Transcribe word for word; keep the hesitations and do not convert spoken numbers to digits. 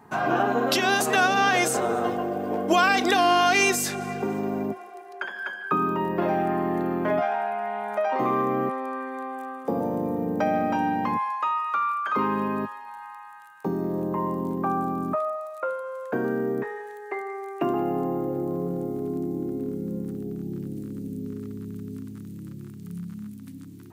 Just noise, white noise.